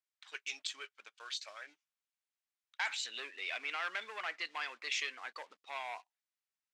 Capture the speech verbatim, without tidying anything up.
put into it for the first time? Absolutely. I mean, I remember when I did my audition, I got the part,